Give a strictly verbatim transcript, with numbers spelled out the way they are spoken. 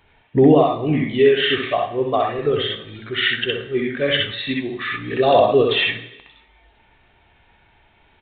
卢瓦蒙吕耶是法国马耶勒省的一个市镇，位于该省西部，属于拉瓦勒区。